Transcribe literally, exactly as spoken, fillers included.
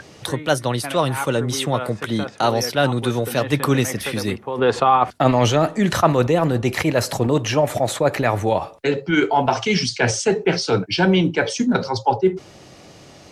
Notre place dans l'histoire une fois la mission accomplie. Avant cela, nous devons faire décoller cette fusée. Un engin ultramoderne décrit l'astronaute Jean-François Clairvoy. Elle peut embarquer jusqu'à sept personnes. Jamais une capsule n'a transporté